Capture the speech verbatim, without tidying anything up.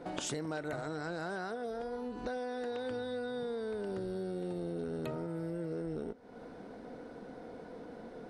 सिमरंत